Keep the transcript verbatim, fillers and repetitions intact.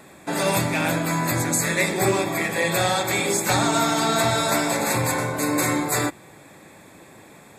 Se hace lenguaje de la amistad.